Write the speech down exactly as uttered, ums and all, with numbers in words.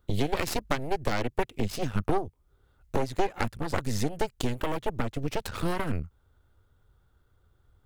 ییٚلہِ اَسہِ پننہِ دارِ پٮ۪ٹھ اے سی ہٹو أسۍ گٔیہِ اتھ منٛز اکھ زِندٕ کینکہٕ لۄکچہِ بچہٕ وٕچھِتھ حٲران۔